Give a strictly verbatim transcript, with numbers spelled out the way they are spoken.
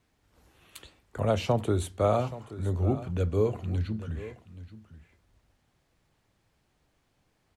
Quand la chanteuse part, le groupe d'abord ne joue plus.